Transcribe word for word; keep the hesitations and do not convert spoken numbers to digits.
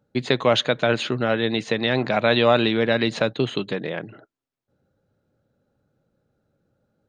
Mugitzeko askatasunaren izenean garraioa liberalizatu zutenean.